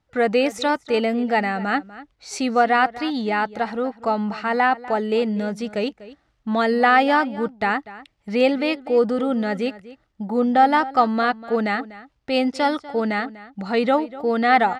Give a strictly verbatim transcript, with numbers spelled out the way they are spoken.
प्रदेश र तेलङ्गानामा, शिवरात्रि यात्राहरू कम्भालापल्ले नजिकै मल्ल्याय गुट्टा, रेलवे कोदुरू नजिक गुन्डलकम्मा कोना, पेन्चलकोना, भैरवकोना र